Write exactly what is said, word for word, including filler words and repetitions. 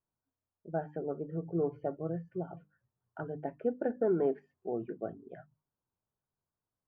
— весело відгукнувся Борислав, але таки припинив споювання.